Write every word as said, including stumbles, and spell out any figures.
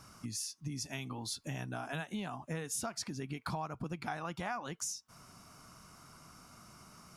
these these angles, and uh, and you know, and it sucks because they get caught up with a guy like Alex,